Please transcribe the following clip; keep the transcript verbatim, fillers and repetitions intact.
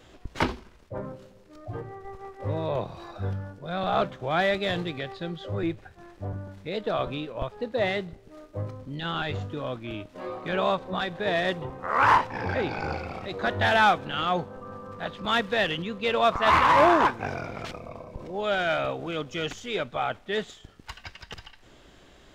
Oh, well, I'll try again to get some sleep. Here, doggy, off the bed. Nice, doggy. Get off my bed. Hey, hey, cut that out now. That's my bed, and you get off that... Oh! Well, we'll just see about this.